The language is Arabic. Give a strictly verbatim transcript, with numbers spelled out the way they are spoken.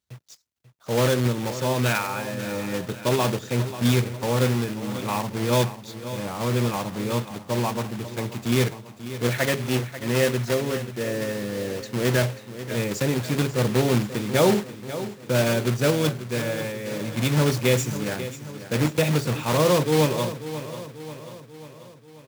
حوار إن المصانع آه، بتطلّع دخان كتير، حوار إن ال العربيات آآ عوادم العربيات بتطلّع برضه دخان كتير، والحاجات دي إن هي بتزوّد آآ اسمه إيه ده، آآ ثاني أكسيد الكربون في الجو، فبتزوّد الgreen house gases يعني، فدي بتحبس الحرارة جوّه الأرض.